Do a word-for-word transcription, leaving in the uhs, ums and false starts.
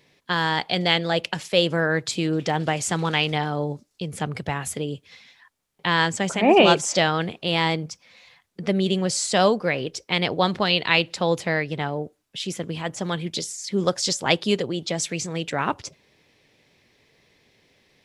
Uh, and then like a favor or two done by someone I know in some capacity. Uh, so I signed with Lovestone, and the meeting was so great. And at one point I told her, you know, she said, we had someone who just, who looks just like you that we just recently dropped.